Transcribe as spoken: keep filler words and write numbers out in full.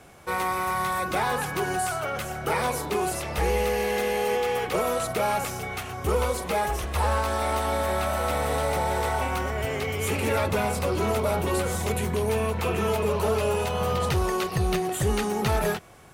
Gas boost, gas boost, hey, boost gas, boost gas, ah. Sikira gas, Koluba boost, Fuji go, Koluba go.